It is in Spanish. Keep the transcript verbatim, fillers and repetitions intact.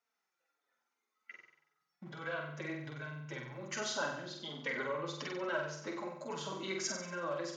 Durante, durante muchos años integró los tribunales de concurso y examinadores